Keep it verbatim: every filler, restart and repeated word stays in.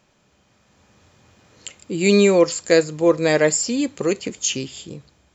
юниорская сборная россии против чехии